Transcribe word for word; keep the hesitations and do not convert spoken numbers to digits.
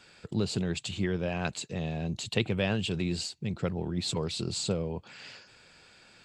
listeners to hear that and to take advantage of these incredible resources. So